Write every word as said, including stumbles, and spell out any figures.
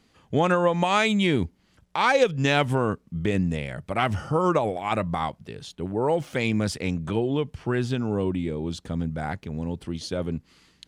Want to remind you, I have never been there, but I've heard a lot about this. The world-famous Angola Prison Rodeo is coming back in one oh three point seven